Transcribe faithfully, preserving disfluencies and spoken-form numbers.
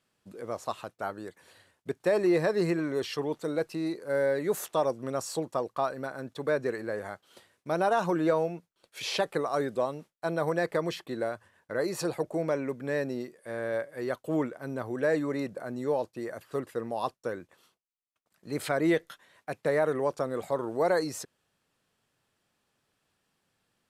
إذا صح التعبير. بالتالي هذه الشروط التي يفترض من السلطة القائمة أن تبادر إليها. ما نراه اليوم في الشكل أيضا أن هناك مشكلة. رئيس الحكومة اللبناني يقول أنه لا يريد أن يعطي الثلث المعطل لفريق التيار الوطني الحر ورئيس